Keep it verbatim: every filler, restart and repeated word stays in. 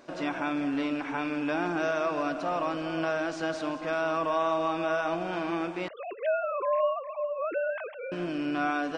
حمل حملها وترى الناس سكارى وما هم